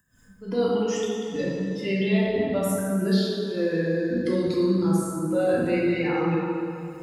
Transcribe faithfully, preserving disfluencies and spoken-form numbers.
Kafada oluştuğu gibi çevre baskındır. Eee, doğduğun aslında D N Y'an